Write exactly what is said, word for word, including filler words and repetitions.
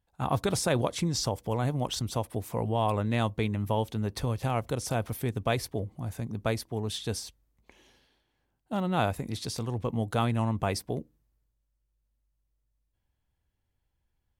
Uh, I've got to say, watching the softball, I haven't watched some softball for a while, and now I've been involved in the Tuatara. I've got to say I prefer the baseball. I think the baseball is just, I don't know, I think there's just a little bit more going on in baseball.